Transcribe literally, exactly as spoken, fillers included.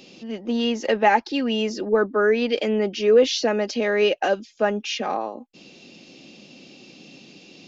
These evacuees were buried in the Jewish cemetery of Funchal.